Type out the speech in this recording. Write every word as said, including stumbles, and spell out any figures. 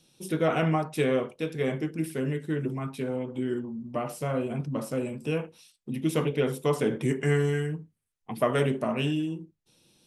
sera un match euh, peut-être un peu plus fermé que le match euh, de Barça et entre Barça et Inter. Du coup, ça peut être le score, c'est deux un en faveur de Paris.